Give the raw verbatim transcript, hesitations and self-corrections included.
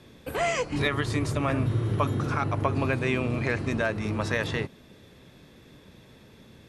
Ever since naman, pag, pag maganda yung health ni Daddy, masaya siya eh.